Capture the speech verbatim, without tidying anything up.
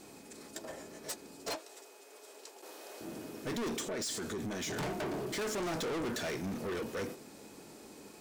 I do it twice for good measure. Careful not to over-tighten or you'll break